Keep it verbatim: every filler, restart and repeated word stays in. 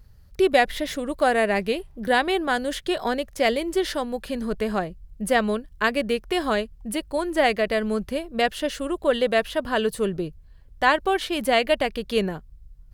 একটি ব্যবসা শুরু করার আগে গ্রামের মানুষকে অনেক চ্যালেঞ্জের সম্মুখীন হতে হয়, যেমন আগে দেখতে হয় যে কোন জায়গাটার মধ্যে ব্যবসা শুরু করলে ব্যবসা ভালো চলবে, তারপর সেই জায়গাটাকে কেনা।